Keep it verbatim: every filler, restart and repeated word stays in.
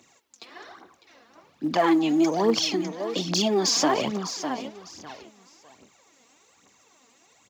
Даня Милохин и Дина Саева.